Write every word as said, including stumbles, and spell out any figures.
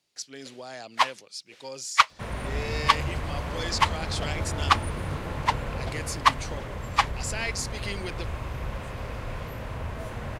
explains why I'm nervous. Because yeah, if my voice cracks right now, I get into trouble. Aside speaking with the